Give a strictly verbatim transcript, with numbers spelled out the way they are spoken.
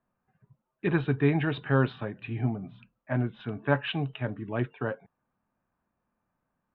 It is a dangerous parasite to humans, and its infection can be life-threatening.